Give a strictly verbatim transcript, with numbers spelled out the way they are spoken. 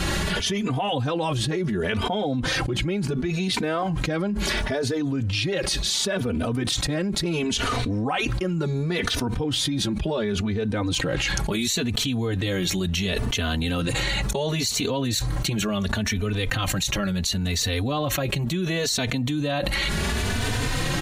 Seton Hall held off Xavier at home, which means the Big East now, Kevin, has a legit seven of its ten teams right in the mix for postseason play as we head down the stretch. Well, you said the key word there is legit, John. You know, the, all these te- all these teams around the country go to their conference tournaments and they say, well, if I can do this, I can do that.